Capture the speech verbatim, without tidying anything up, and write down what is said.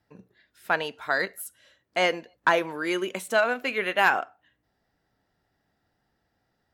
funny parts, and I'm really, I still haven't figured it out.